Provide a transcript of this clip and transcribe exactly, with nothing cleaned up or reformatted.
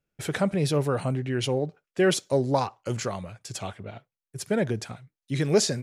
If a company is over one hundred years old, there's a lot of drama to talk about. It's been a good time. You can listen